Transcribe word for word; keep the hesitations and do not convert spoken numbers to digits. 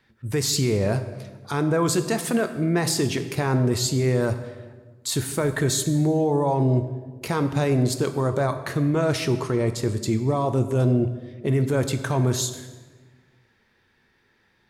this year, and there was a definite message at Cannes this year to focus more on campaigns that were about commercial creativity rather than, in inverted commas,